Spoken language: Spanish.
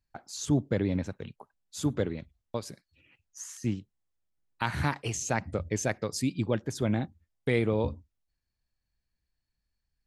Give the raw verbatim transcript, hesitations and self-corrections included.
Súper bien esa película, súper bien. O sea, sí, ajá, exacto, exacto. Sí, igual te suena, pero